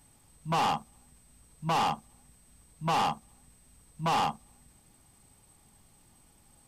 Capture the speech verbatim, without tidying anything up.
骂骂骂骂